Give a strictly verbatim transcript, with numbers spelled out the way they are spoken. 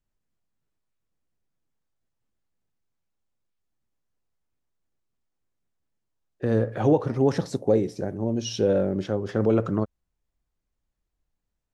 آه، هو هو شخص كويس يعني، هو مش آه، مش مش انا بقول لك ان هو